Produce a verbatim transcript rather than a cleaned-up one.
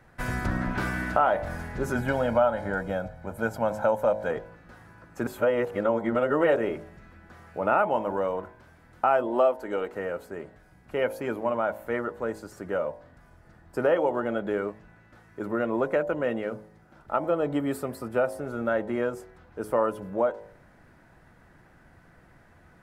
Hi, this is Julian Bonner here again with this month's health update. To this face, you know, you're gonna go ready. When I'm on the road, I love to go to K F C. K F C is one of my favorite places to go. Today what we're gonna do is we're gonna look at the menu. I'm gonna give you some suggestions and ideas as far as what